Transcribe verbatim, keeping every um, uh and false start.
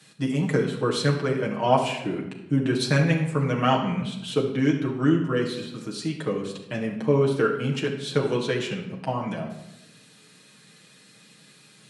The Incas were simply an offshoot who, descending from the mountains, subdued the rude races of the seacoast and imposed their ancient civilization upon them.